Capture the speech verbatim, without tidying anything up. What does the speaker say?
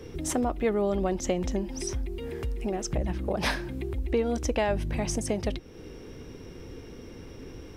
Sum up your role in one sentence. I think that's quite a difficult one. Be able to give person-centred